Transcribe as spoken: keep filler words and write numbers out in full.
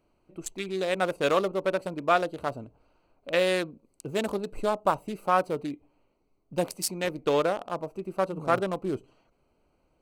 του στυλ ένα δευτερόλεπτο, πέταξαν την μπάλα και χάσανε. Ε, δεν έχω δει πιο απαθή φάτσα ότι εντάξει τι συνέβη τώρα από αυτή τη φάτσα yeah. του Harden, ο οποίος